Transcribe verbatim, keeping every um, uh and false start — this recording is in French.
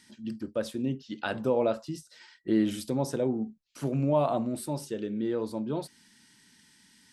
public de passionnés qui adorent l'artiste. Et justement, c'est là où, pour moi, à mon sens, il y a les meilleures ambiances.